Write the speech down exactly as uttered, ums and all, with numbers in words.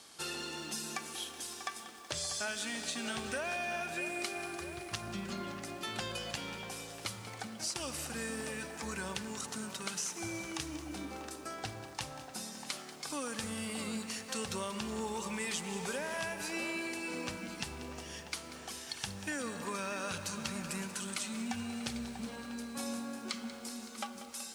A gente não deve sofrer por amor tanto assim. Porém, todo amor, mesmo breve, eu guardo bem dentro de mim.